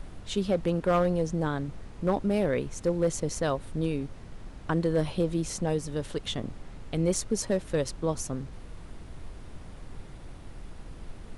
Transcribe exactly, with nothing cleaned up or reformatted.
She had been growing as none, not Mary, still less herself, knew, under the heavy snows of affliction, and this was her first blossom.